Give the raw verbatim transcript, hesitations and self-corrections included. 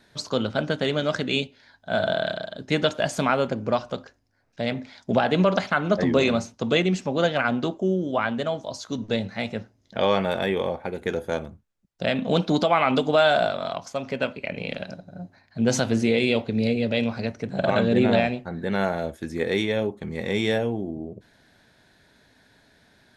مستقله، فانت تقريبا واخد ايه، آه تقدر تقسم عددك براحتك. فاهم؟ وبعدين برضه احنا عندنا طبيه ايوه. مثلا، الطبيه دي مش موجوده غير عندكم وعندنا وفي اسيوط باين حاجه كده. اه انا ايوه اه حاجه كده فعلا. فاهم؟ وانتوا طبعا عندكم بقى اقسام كده يعني، آه، هندسه فيزيائيه وكيميائيه باين وحاجات كده اه غريبه عندنا يعني. عندنا فيزيائيه وكيميائيه و...